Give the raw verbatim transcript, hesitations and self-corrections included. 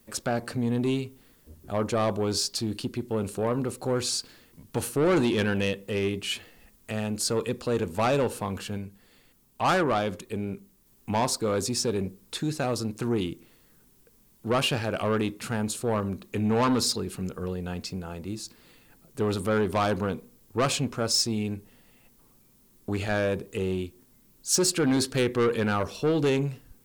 expat community. Our job was to keep people informed, of course, before the internet age, and so it played a vital function. I arrived in Moscow, as you said, in two thousand three. Russia had already transformed enormously from the early nineteen nineties. There was a very vibrant Russian press scene. We had a sister newspaper in our holding